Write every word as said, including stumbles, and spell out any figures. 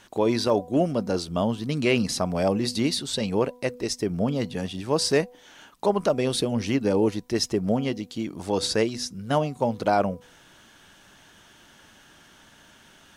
coisa alguma das mãos de ninguém. Samuel lhes disse: o Senhor é testemunha diante de você, como também o seu ungido é hoje testemunha de que vocês não encontraram